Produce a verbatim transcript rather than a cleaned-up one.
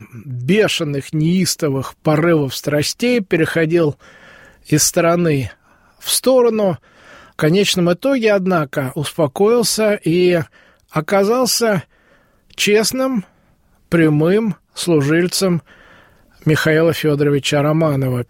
бешеных, неистовых порывов страстей, переходил из стороны в сторону. В конечном итоге, однако, успокоился и оказался честным, прямым служильцем Михаила Федоровича Романова.